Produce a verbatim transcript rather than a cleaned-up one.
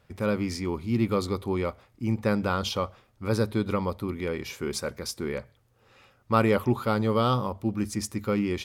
televízió hírigazgatója, intendánsa, vezető dramaturgia és főszerkesztője. Mária Chluchányová a publicisztikai és